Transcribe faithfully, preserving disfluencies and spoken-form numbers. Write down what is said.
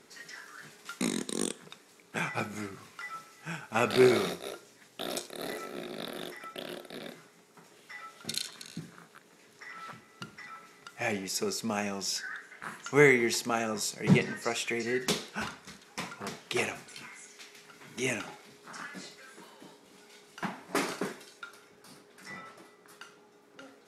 Abu. Abu. How are you so smiles? Where are your smiles? Are you getting frustrated? Oh, get him. Get him.